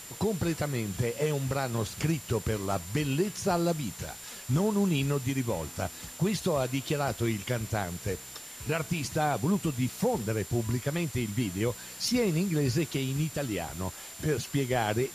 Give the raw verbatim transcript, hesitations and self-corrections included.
Completamente è un brano scritto per la bellezza alla vita, non un inno di rivolta. Questo ha dichiarato il cantante. L'artista ha voluto diffondere pubblicamente il video sia in inglese che in italiano per spiegare